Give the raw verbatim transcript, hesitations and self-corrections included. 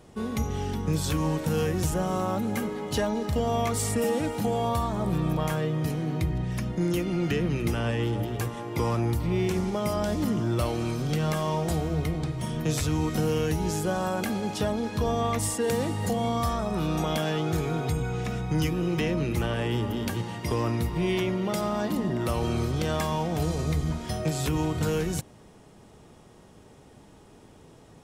Dù thời gian chẳng có sẽ qua mạnh, những đêm này còn ghi mãi lòng nhau. Dù thời gian chẳng có sẽ qua mạnh, những đêm này còn ghi mãi lòng nhau. Dù thời gian